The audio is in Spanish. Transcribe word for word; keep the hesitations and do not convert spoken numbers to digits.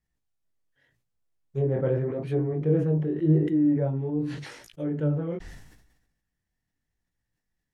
Sí, me parece una opción muy interesante y, y digamos, ahorita vas a